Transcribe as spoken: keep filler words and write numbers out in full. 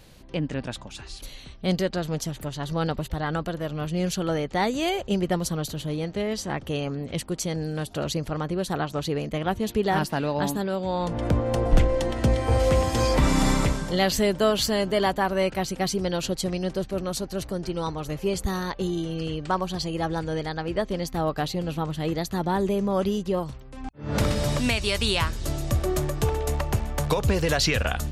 entre otras cosas. Entre otras muchas cosas. Bueno, pues para no perdernos ni un solo detalle, invitamos a nuestros oyentes a que escuchen nuestros informativos a las dos y veinte. Gracias, Pilar. Hasta luego. Hasta luego. Las eh, dos de la tarde, casi casi menos ocho minutos, pues nosotros continuamos de fiesta y vamos a seguir hablando de la Navidad y en esta ocasión nos vamos a ir hasta Valdemorillo. Mediodía. COPE de la Sierra.